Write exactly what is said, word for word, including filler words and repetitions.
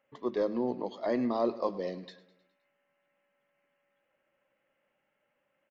wird er nur noch einmal erwähnt.